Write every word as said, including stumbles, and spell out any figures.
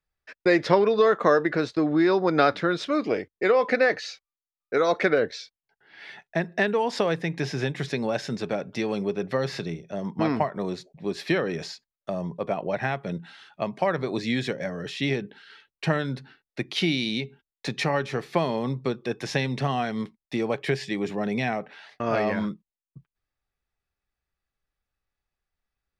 They totaled our car because the wheel would not turn smoothly. It all connects. It all connects. And and also, I think this is interesting lessons about dealing with adversity. Um, my mm. partner was was furious um, about what happened. Um, part of it was user error. She had turned the key to charge her phone, but at the same time, the electricity was running out. Oh, um, yeah.